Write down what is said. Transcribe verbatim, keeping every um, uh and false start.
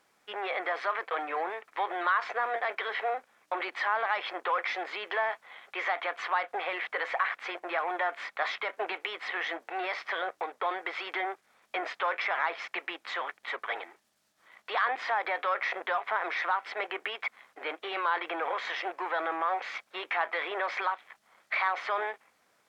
In der Sowjetunion wurden Maßnahmen ergriffen, um die zahlreichen deutschen Siedler, die seit der zweiten Hälfte des achtzehnten Jahrhunderts das Steppengebiet zwischen Dniester und Don besiedeln, ins Deutsche Reichsgebiet zurückzubringen. Die Anzahl der deutschen Dörfer im Schwarzmeergebiet, in den ehemaligen russischen Gouvernements Jekaterinoslaw, Cherson,